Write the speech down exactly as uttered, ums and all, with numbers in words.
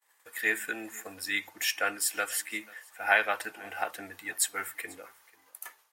Gräfin von Seeguth-Stanisławski, verheiratet und hatte mit ihr zwölf Kinder.